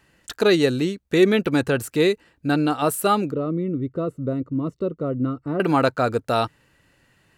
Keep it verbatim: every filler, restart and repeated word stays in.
ಫರ್ಸ್ಟ್ಕ್ರೈಯಲ್ಲಿ payment ಮೆಥಡ್ಸ್ಗೆ ನನ್ನ Assam Gramin Vikas bank ಮಾಸ್ಟರ್ಕಾರ್ಡ್ನ add ಮಾಡಕ್ಕಾಗತ್ತಾ?